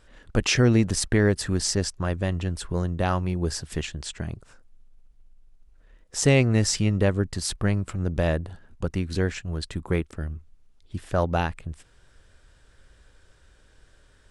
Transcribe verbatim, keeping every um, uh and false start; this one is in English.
but surely the spirits who assist my vengeance will endow me with sufficient strength." Saying this, he endeavored to spring from the bed, but the exertion was too great for him. He fell back and